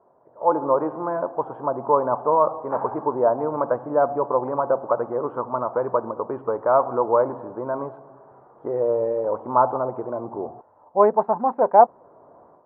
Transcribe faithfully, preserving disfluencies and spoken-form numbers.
Όλοι γνωρίζουμε πόσο σημαντικό είναι αυτό την εποχή που διανύουμε, με τα χίλια δυο προβλήματα που κατά καιρούς έχουμε αναφέρει που αντιμετωπίζει το ΕΚΑΒ λόγω έλλειψης δύναμης και οχημάτων αλλά και δυναμικού. Ο υποσταθμός του ΕΚΑΒ